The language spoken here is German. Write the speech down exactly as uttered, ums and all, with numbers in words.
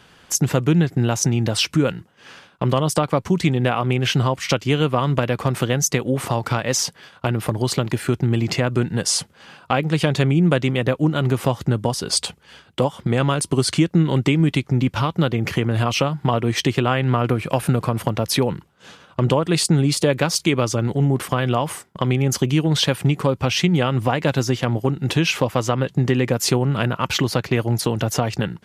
Die Verbündeten lassen ihn das spüren. Am Donnerstag war Putin in der armenischen Hauptstadt Jerewan bei der Konferenz der O V K S, einem von Russland geführten Militärbündnis. Eigentlich ein Termin, bei dem er der unangefochtene Boss ist. Doch mehrmals brüskierten und demütigten die Partner den Kreml-Herrscher, mal durch Sticheleien, mal durch offene Konfrontation. Am deutlichsten ließ der Gastgeber seinen Unmut freien Lauf. Armeniens Regierungschef Nikol Paschinjan weigerte sich am runden Tisch vor versammelten Delegationen eine Abschlusserklärung zu unterzeichnen.